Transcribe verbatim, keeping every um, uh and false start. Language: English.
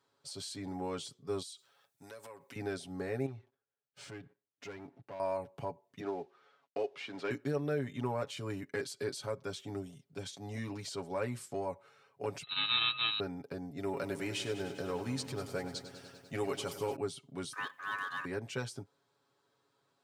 the scene was there's never been as many food, drink, bar, pub, you know, options out there now. You know, actually, it's it's had this, you know, this new lease of life for entrepreneurship and, and you know, innovation and, and all these kind of things, you know, which I thought was was really interesting.